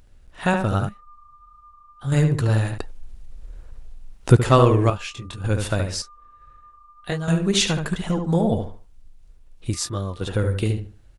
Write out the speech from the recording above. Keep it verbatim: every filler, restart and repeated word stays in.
Have I? I am glad. The colour rushed into her face. And I wish I could help more. He smiled at her again.